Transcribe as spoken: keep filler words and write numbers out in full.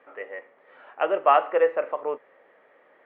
हैं। अगर बात करें सर फखरुद्दीन